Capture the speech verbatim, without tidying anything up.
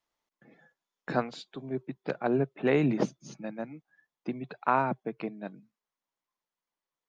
Kannst du mir bitte alle Playlists nennen, die mit A beginnen?